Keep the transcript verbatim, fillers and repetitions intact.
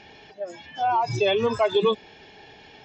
आज चेहलम का जुलूस